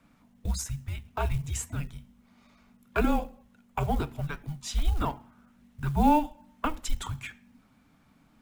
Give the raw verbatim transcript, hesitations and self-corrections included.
on s'est mis à les distinguer. Alors, avant d'apprendre la comptine, d'abord, un petit truc.